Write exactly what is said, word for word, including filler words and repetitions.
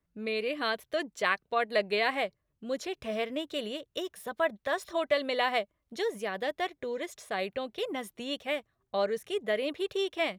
मेरे हाथ तो जैकपॉट लग गया है! मुझे ठहरने के लिए एक ज़बरदस्त होटल मिला है जो ज़्यादातर टूरिस्ट साइटों के नज़दीक है और उसकी दरें भी ठीक हैं।